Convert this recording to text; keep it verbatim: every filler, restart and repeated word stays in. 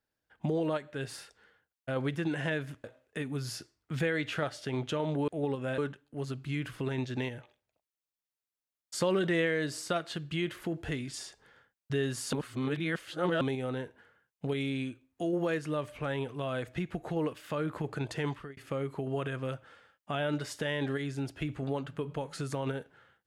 more like this. Uh, we didn't have, it was very trusting. John Wood, all of that. Wood was a beautiful engineer. Solid Air is such a beautiful piece. There's some familiar me on it. We always love playing it live. People call it folk or contemporary folk or whatever. I understand reasons people want to put boxes on it.